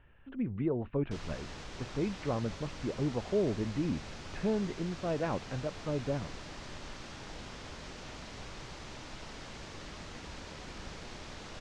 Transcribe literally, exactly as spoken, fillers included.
To be real photoplays, the stage dramas must be overhauled indeed, turned inside out and upside down.